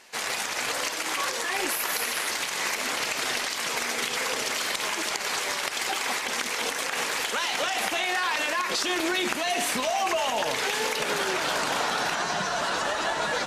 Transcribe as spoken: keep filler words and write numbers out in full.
Right, let's see that in an action replay slow-mo.